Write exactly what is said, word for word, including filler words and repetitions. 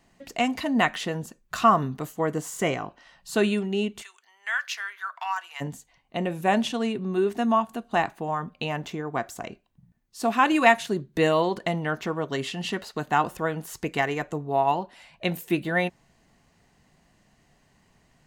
and connections come before the sale. So you need to nurture your audience and eventually move them off the platform and to your website. So how do you actually build and nurture relationships without throwing spaghetti at the wall and figuring